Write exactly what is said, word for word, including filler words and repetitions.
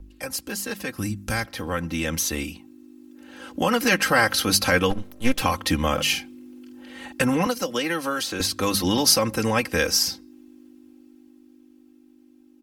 and specifically back to Run D M C. One of their tracks was titled You Talk Too Much, and one of the later verses goes a little something like this.